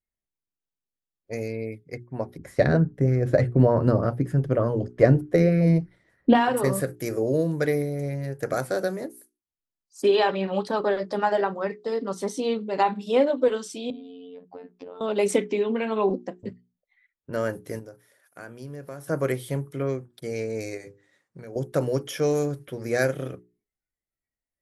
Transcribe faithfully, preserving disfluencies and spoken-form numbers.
Eh, es como asfixiante, o sea, es como, no, asfixiante, pero angustiante, esa Claro, incertidumbre, ¿te pasa también? sí, a mí mucho con el tema de la muerte, no sé si me da miedo, pero sí encuentro la incertidumbre no me gusta. No entiendo. A mí me pasa, por ejemplo, que me gusta mucho estudiar